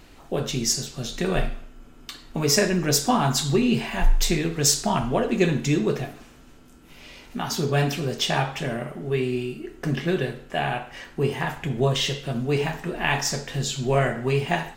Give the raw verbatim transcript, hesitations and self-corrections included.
what Jesus was doing. And we said in response, we have to respond. What are we going to do with him? And as we went through the chapter, we concluded that we have to worship him. We have to accept his word. We have